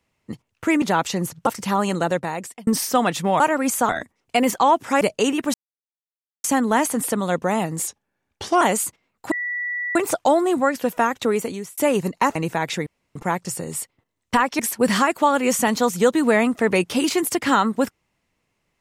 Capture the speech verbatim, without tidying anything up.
premium options, buffed Italian leather bags, and so much more. Buttery soft, and is all priced at eighty percent less than similar brands. Plus, Quince only works with factories that use safe and ethical manufacturing practices. Packaged with high-quality essentials you'll be wearing for vacations to come with